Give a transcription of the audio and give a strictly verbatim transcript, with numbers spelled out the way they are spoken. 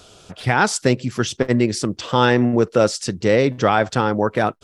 Cass, thank you for spending some time with us today. Drive Time Workout